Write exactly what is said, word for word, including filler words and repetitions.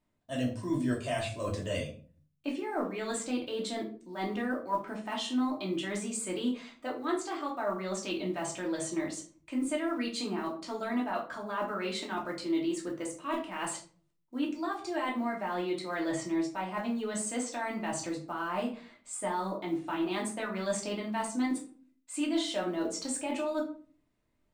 and improve your cash flow today. If you're a real estate agent, lender, or professional in Jersey City that wants to help our real estate investor listeners, consider reaching out to learn about collaboration opportunities with this podcast. We'd love to add more value to our listeners by having you assist our investors buy, sell, and finance their real estate investments. See the show notes to schedule a